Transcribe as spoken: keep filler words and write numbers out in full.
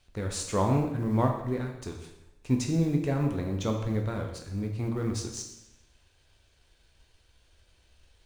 They are strong and remarkably active, continually gambling and jumping about and making grimaces.